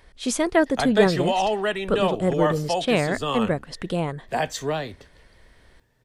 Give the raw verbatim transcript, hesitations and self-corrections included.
She sent out the two I bet youngest, you already put know little Edward in his chair, on. and breakfast began. That's right.